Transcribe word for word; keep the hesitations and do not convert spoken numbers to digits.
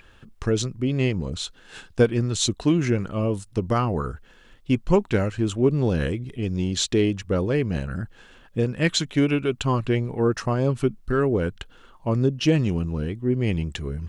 present be nameless, that in the seclusion of the bower he poked out his wooden leg in the stage ballet manner, and executed a taunting or a triumphant pirouette on the genuine leg remaining to him.